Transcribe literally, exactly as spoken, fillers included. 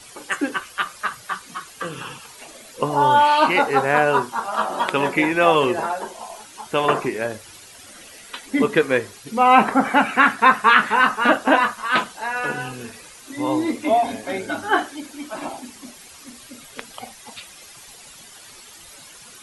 Oh, shit in hell. Someone look at your nose. Someone look at you. Look at me. Oh.